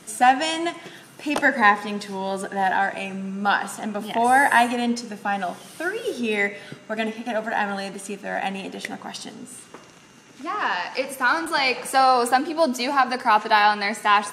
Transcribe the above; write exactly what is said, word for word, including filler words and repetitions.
Seven paper crafting tools that are a must. And before yes. I get into the final three here, we're gonna kick it over to Emily to see if there are any additional questions. Yeah, it sounds like, so some people do have the Crop-A-Dial in their stash.